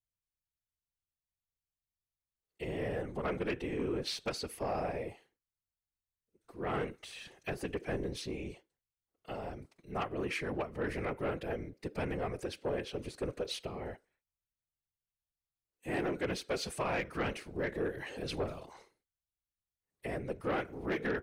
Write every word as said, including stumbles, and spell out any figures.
And what I'm going to do is specify Grunt as a dependency. I'm not really sure what version of Grunt I'm depending on at this point, so I'm just going to put star. And I'm going to specify Grunt rigor as well. And the Grunt rigor